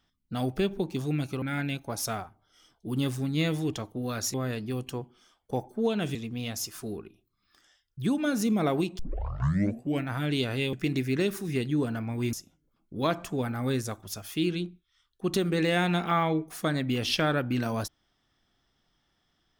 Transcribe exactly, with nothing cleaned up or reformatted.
na upepo ukivuma kilomita nane kwa saa. Unyevunyevu utakuwa asilimia ya joto kwa kuwa na vilimia sifuri. Juma zima la wiki kuwa na hali ya hewa vipindi virefu vya jua na mawingu. Watu wanaweza kusafiri, kutembeleana au kufanya biashara bila wasiwasi.